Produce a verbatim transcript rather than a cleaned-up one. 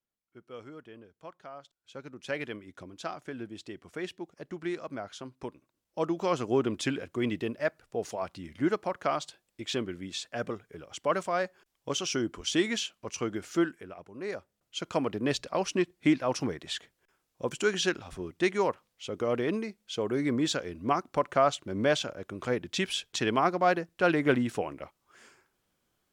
bør høre denne podcast, så kan du tagge dem i kommentarfeltet, hvis det er på Facebook, at du bliver opmærksom på den. Og du kan også råde dem til at gå ind i den app, hvorfra de lytter podcast, eksempelvis Apple eller Spotify, og så søge på Sikkes og trykke følg eller abonner, så kommer det næste afsnit helt automatisk. Og hvis du ikke selv har fået det gjort, så gør det endelig, så du ikke misser en markpodcast med masser af konkrete tips til det markarbejde, der ligger lige foran dig.